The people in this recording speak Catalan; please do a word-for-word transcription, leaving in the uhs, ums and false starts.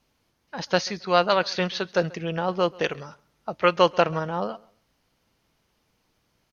Està situada a l'extrem septentrional del terme, a prop del termenal